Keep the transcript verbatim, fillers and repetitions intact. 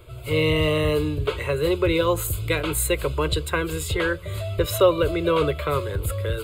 And has anybody else gotten sick a bunch of times this year? If so, let me know in the comments, because